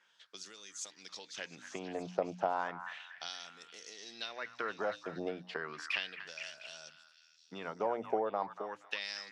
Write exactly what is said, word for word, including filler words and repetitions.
was really something the Colts hadn't seen in some time. Um, and I like their aggressive nature. It was kind of the, uh, you know, going forward on fourth down.